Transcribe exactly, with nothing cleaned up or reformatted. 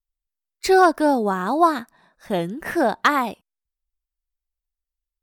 这个娃娃很可爱。